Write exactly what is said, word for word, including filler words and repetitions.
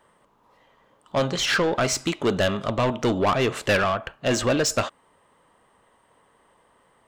On this show, I speak with them about the why of their art as well as the